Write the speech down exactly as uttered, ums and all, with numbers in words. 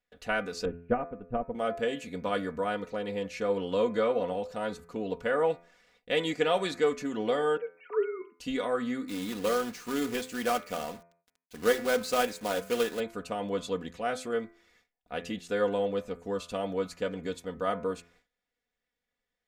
a tab that says shop at the top of my page. You can buy your Brion McClanahan Show logo on all kinds of cool apparel. And you can always go to Learn, T R U E, learn true history dot com. It's a great website. It's my affiliate link for Tom Woods Liberty Classroom. I teach there along with, of course, Tom Woods, Kevin Gutzman, Brad Burst.